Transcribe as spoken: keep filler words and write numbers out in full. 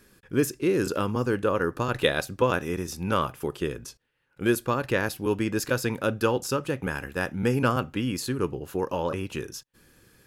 This is a mother-daughter podcast, but it is not for kids. This podcast will be discussing adult subject matter that may not be suitable for all ages.